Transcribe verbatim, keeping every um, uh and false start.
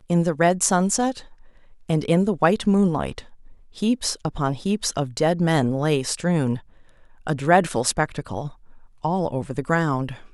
In the red sunset, and in the white moonlight, heaps upon heaps of dead men lay strewn, a dreadful spectacle, all over the ground.